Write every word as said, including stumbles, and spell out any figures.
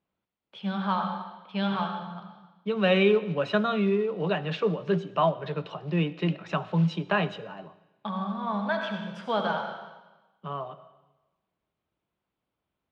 挺好，挺好，挺好。因为我相当于我感觉是我自己把我们这个团队这两项风气带起来了。哦，那挺不错的。啊。